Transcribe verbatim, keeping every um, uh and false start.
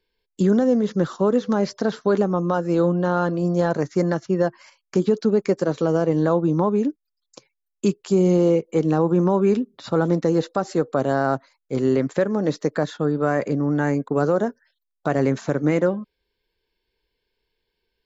Y una de mis mejores maestras fue la mamá de una niña recién nacida que yo tuve que trasladar en la U B I móvil, y que en la U B I móvil solamente hay espacio para el enfermo, en este caso iba en una incubadora, para el enfermero,